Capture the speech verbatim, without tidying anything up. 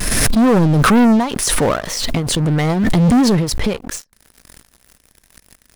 You are in the Green Knight's forest, answered the man, and these are his pigs.